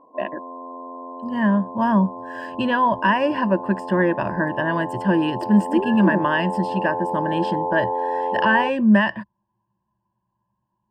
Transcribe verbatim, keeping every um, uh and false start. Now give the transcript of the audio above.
better. Yeah, wow. You know, I have a quick story about her that I wanted to tell you. It's been sticking in my mind since she got this nomination, but I met